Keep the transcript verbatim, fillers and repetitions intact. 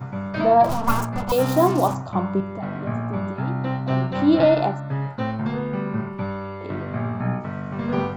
The investigation was completed yesterday, and P A